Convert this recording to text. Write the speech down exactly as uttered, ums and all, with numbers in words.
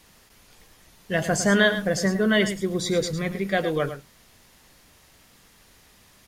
La façana presenta una distribució simètrica d'obertures.